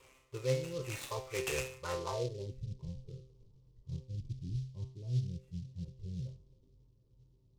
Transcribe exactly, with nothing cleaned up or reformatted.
The venue is operated by Live Nation Concert, an entity of Live Nation Entertainment.